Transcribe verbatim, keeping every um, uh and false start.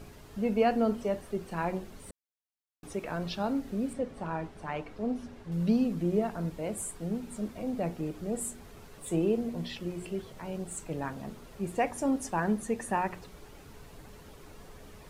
Wir werden uns jetzt die Zahlen anschauen. Diese Zahl zeigt uns, wie wir am besten zum Endergebnis zehn und schließlich eins gelangen. Die sechsundzwanzig sagt,